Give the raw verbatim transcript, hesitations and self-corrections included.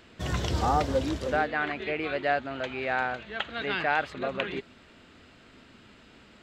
आग लगी खुदा जाने केड़ी वजह तो लगी यार। चार सबब